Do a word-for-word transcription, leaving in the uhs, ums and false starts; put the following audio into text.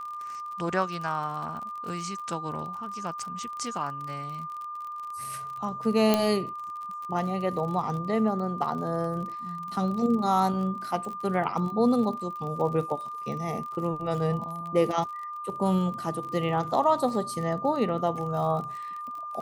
노력이나 의식적으로 하기가 참 쉽지가 않네. 아, 그게 만약에 너무 안 되면은 나는 음. 당분간 가족들을 안 보는 것도 방법일 것 같긴 해. 그러면은 어, 내가 조금 가족들이랑 떨어져서 지내고 이러다 보면